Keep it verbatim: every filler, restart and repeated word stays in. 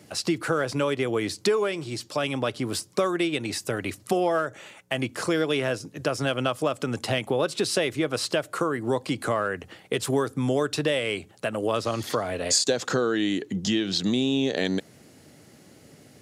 Steve Kerr has no idea what he's doing. He's playing him like he was thirty and he's thirty-four, and he clearly has doesn't have enough left in the tank. Well, let's just say if you have a Steph Curry rookie card, it's worth more today than it was on Friday. Steph Curry gives me and